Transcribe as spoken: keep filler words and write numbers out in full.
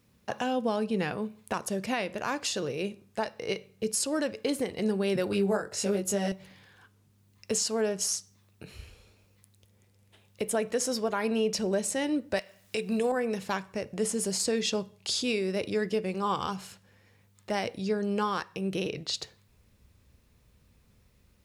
oh, well, you know, that's okay. But actually, that it, it sort of isn't in the way that we work. So it's a, it's sort of, it's like, this is what I need to listen, but ignoring the fact that this is a social cue that you're giving off, that you're not engaged.